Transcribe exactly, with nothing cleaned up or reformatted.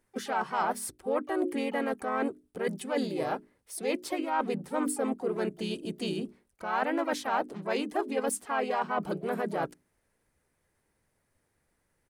पुरुषाः स्फोटन क्रीडनकान् प्रज्वल्य स्वेच्छया विध्वंसं कुर्वन्ति इति कारणवशात् वैधव्यवस्थायाः भग्नः जातः।